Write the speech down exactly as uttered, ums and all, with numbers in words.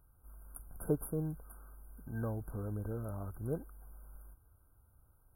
takes in no perimeter argument,